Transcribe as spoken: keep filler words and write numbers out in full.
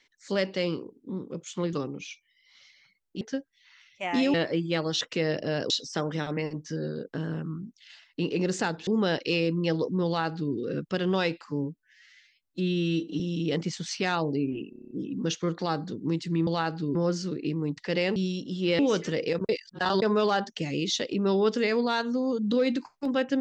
refletem a personalidade dos donos. E, e, eu, e elas que uh, são realmente um, engraçadas. Uma é o meu lado uh, paranoico e, e antissocial, e, e, mas por outro lado muito mimoso e muito carente, e, e a outra é o, meu, é o meu lado queixa, e o meu outro é o lado doido completamente